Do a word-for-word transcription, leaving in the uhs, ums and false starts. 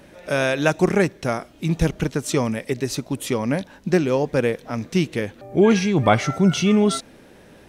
eh, la corretta interpretazione ed esecuzione delle opere antiche. Hoje, o baixo contínuos